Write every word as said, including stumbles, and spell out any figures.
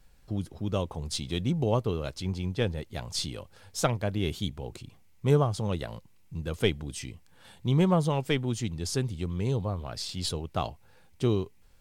呼呼到空气，就你无法度把真真正正氧气哦上到你的肺部去，没有办法送到氧你的肺部去，你没有办法送到肺部去，你的身体就没有办法吸收到，就